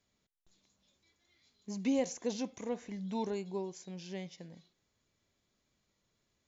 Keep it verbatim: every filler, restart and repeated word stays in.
сбер скажи профиль дура и голосом женщины